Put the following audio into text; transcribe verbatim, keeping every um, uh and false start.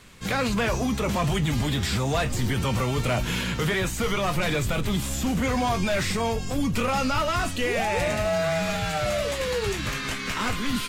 Каждое утро по будням будет желать тебе доброго утра. В эфире Супер Лав Радио стартует супермодное шоу «Утро на лавке». Отлично.